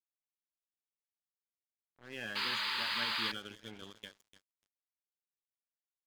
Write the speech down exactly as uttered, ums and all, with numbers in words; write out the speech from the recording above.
Oh yeah, I guess that might be another thing to look at.